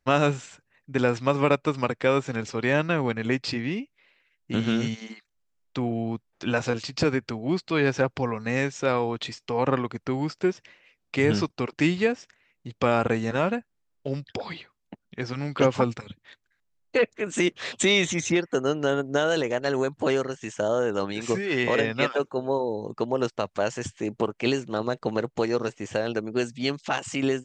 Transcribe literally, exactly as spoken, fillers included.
más, de las más baratas marcadas en el Soriana o en el H E B Ujú. y tu, la salchicha de tu gusto, ya sea polonesa o chistorra, lo que tú gustes, Ujú. queso, tortillas y para rellenar, un pollo. Eso nunca va a faltar. Sí, sí, sí, cierto, ¿no? Na- Nada le gana al buen pollo rostizado de domingo. Ahora Sí, no. entiendo cómo, cómo los papás, este, por qué les mama comer pollo rostizado el domingo. Es bien fácil,